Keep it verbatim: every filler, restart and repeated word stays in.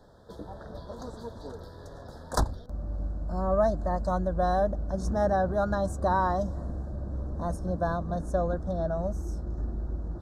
Alright, back on the road. I just met a real nice guy asking about my solar panels.